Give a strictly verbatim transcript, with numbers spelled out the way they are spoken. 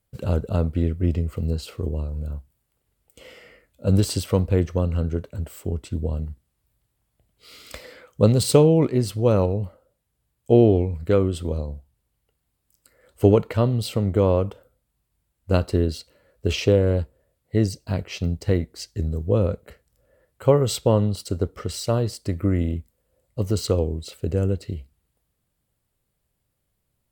I'll, I'll be reading from this for a while now. And this is from page one hundred forty-one. When the soul is well, all goes well. For what comes from God, that is, the share his action takes in the work, corresponds to the precise degree of the soul's fidelity.